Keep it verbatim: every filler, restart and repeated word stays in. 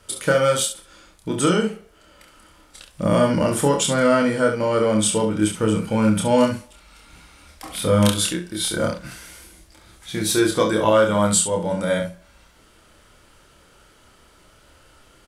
chemist will do. Um, unfortunately, I only had an iodine swab at this present point in time, so I'll just get this out. So you can see it's got the iodine swab on there.